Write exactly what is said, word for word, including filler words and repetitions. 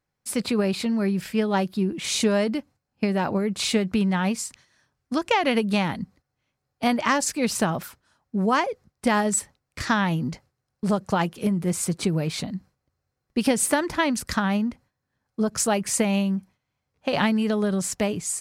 situation where you feel like you should, hear that word, should be nice, look at it again and ask yourself, what does kind look like in this situation? Because sometimes kind looks like saying, hey, I need a little space.